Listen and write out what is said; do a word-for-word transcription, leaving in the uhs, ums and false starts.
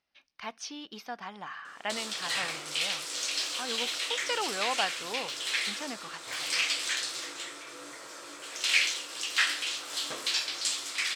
같이 있어 달라라는 가사였는데요. 아, 요거 통째로 외워봐도 괜찮을 것 같아요.